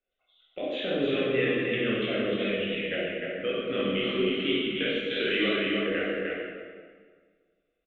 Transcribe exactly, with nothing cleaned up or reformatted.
Podszedł sobie z miną czarną szczęścia, dotknął mi stójki i przestrzeliła mi zegarka.